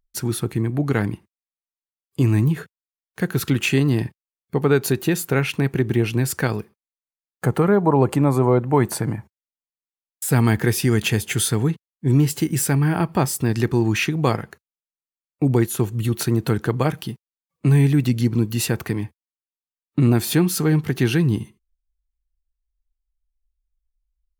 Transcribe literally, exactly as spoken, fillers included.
с высокими буграми. И на них, как исключение, попадаются те страшные прибрежные скалы, которые бурлаки называют бойцами. Самая красивая часть Чусовой вместе и самая опасная для плывущих барок. У бойцов бьются не только барки, но и люди гибнут десятками. На всем своем протяжении.